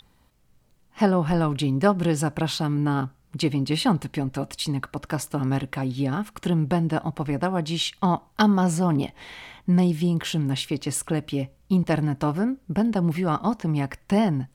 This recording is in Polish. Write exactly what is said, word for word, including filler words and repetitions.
Hello, hello, dzień dobry. Zapraszam na dziewięćdziesiąty piąty odcinek podcastu Ameryka i ja, w którym będę opowiadała dziś o Amazonie, największym na świecie sklepie internetowym. Będę mówiła o tym, jak ten